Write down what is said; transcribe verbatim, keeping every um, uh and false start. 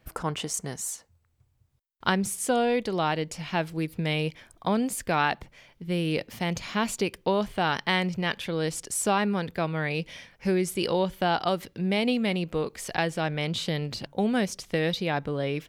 of consciousness. I'm so delighted to have with me on Skype the fantastic author and naturalist Sy Montgomery, who is the author of many, many books, as I mentioned, almost thirty, I believe,